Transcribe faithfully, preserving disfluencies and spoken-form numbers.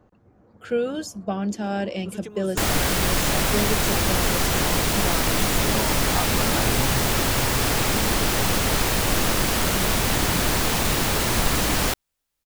Cruz, Bontod, and Kabilistan were separated to focus on Kadam.